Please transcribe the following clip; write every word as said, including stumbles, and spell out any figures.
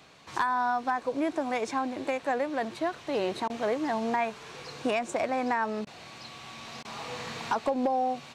À, và cũng như thường lệ trong những cái clip lần trước thì trong clip ngày hôm nay thì em sẽ lên làm uh, combo